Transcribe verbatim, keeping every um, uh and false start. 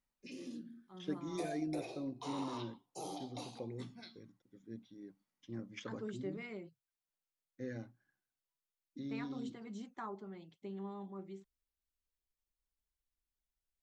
Uhum. Cheguei aí nessa antena que você falou, da T V que tinha vista A Torre de bacana. T V É, tem a Torre de e T V digital também, que tem uma, uma vista